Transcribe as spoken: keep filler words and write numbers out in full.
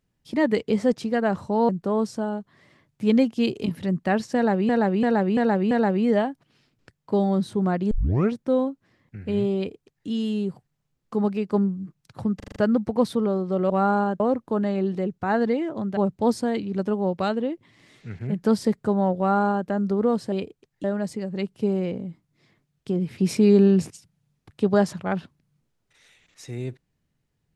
Imagínate, esa chica tan joven, talentosa, tiene que enfrentarse a la vida, a la vida, a la vida, a la vida, a la vida, con su marido muerto, Ujú. eh, y como que con- juntando un poco su lo- dolor con el del padre, onda como esposa y el otro como padre. Ujú. Entonces, como guau, tan duro, o sea, es una cicatriz que, que difícil s- que pueda cerrar. Sí,